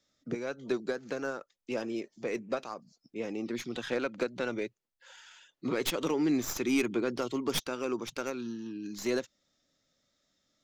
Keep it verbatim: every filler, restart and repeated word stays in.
بجد بجد انا يعني بقيت بتعب. يعني انت مش متخيله، بجد انا بقيت ما بقتش اقدر اقوم من السرير، بجد على طول بشتغل وبشتغل زياده.